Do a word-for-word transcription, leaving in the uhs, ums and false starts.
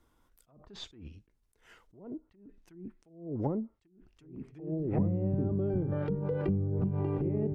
Up to speed. One, two, three, four, one, two, three, four, one, hammer.